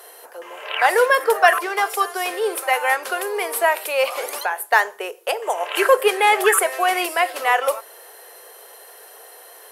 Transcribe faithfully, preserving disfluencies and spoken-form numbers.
Maluma compartió una foto en Instagram con un mensaje bastante emo. Dijo que nadie se puede imaginarlo